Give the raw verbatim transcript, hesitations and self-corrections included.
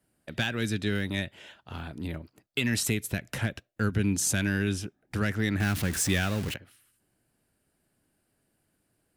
bad ways of doing it. Uh, you know, interstates that cut urban centers directly in half, like Seattle, which I